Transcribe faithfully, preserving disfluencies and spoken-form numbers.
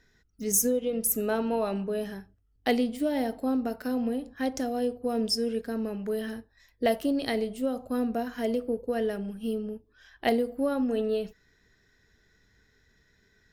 vizuri msimamo wa mbweha. Alijua ya kwamba kamwe hatawahi kuwa mzuri kama mbweha, lakini alijua kwamba halikukuwa la muhimu. Alikuwa mwenye